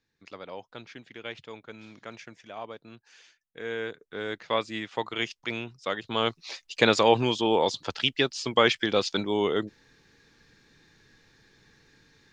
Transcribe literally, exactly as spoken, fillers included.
mittlerweile auch ganz schön viele Rechte und können ganz schön viele Arbeiten äh, äh, quasi vor Gericht bringen, sage ich mal. Ich kenne das auch nur so aus dem Vertrieb jetzt zum Beispiel, dass wenn du irgend